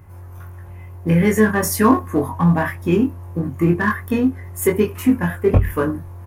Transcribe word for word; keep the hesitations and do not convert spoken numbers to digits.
Les réservations pour embarquer ou débarquer s'effectuent par téléphone.